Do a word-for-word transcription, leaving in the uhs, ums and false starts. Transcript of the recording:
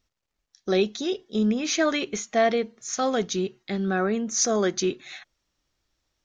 Leakey initially studied zoology and marine zoology.